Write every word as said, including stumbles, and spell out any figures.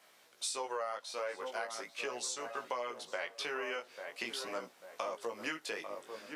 silver oxide, which actually kills superbugs, bacteria, keeps them uh, from mutating.